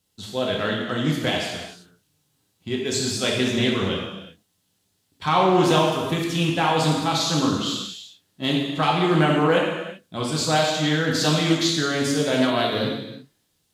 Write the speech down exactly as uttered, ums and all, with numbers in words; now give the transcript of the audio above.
is flooded. Our, our youth pastor. He, this is like his neighborhood. Power was out for fifteen thousand customers. And probably remember it. That was this last year, and some of you experienced it. I know I did.